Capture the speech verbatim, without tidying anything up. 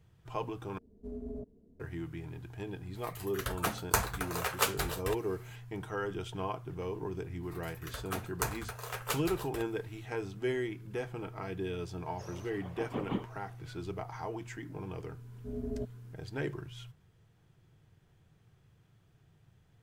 Republican or he would be an independent. He's not political in the sense that he would necessarily vote or encourage us not to vote or that he would write his senator, but he's political in that he has very definite ideas and offers very definite practices about how we treat one another as neighbors.